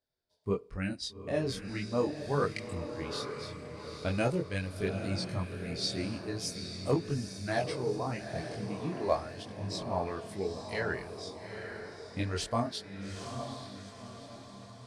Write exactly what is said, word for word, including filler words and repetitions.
footprints as remote work increases. Another benefit these companies see is the open natural light that can be utilized in smaller floor areas. In response